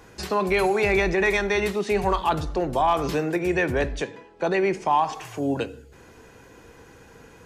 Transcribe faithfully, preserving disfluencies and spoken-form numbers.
ਇਸ ਤੋਂ ਅੱਗੇ ਉਹ ਵੀ ਹੈਗੇ ਜਿਹੜੇ ਕਹਿੰਦੇ ਜੀ ਤੁਸੀਂ ਹੁਣ ਅੱਜ ਤੋਂ ਬਾਅਦ ਜ਼ਿੰਦਗੀ ਦੇ ਵਿੱਚ ਕਦੇ ਵੀ ਫਾਸਟ ਫੂਡ